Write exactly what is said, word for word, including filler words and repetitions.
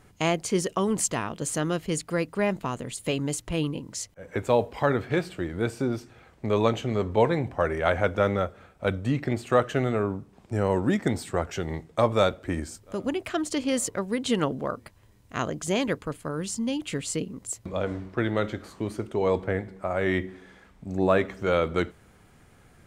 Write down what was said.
adds his own style to some of his great-grandfather's famous paintings. It's all part of history. This is the luncheon, the boating party. I had done a, a deconstruction and a you know, a reconstruction of that piece. But when it comes to his original work, Alexander prefers nature scenes. I'm pretty much exclusive to oil paint. I like the, the